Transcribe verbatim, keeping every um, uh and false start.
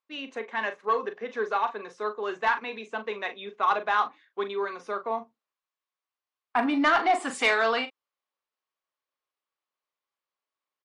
to kind of throw the pitchers off in the circle. Is that maybe something that you thought about when you were in the circle? I mean, not necessarily.